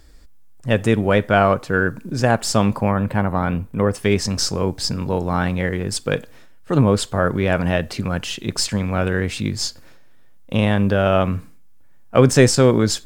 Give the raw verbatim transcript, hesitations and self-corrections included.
it did wipe out or zapped some corn kind of on north-facing slopes and low-lying areas, but for the most part, we haven't had too much extreme weather issues. And um, I would say so it was